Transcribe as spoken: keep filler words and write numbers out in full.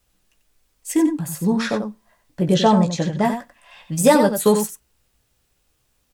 Сын послушал, побежал на чердак, взял отцовский